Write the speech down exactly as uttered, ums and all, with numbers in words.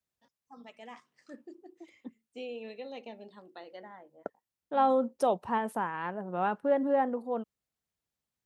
ทำไปก็ได้ จริง มันก็เลยกลายเป็นทำไปก็ได้ อย่างเงี้ยค่ะ เราจบภาษา แต่แบบว่าเพื่อน ๆ ทุกคน